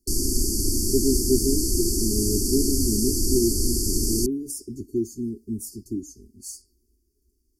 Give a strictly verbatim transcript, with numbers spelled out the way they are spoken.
It is designed in reviewing the initiation of various educational institutions.